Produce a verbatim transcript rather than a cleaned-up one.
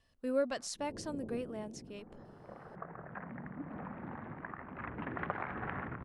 We were but specks on the great landscape.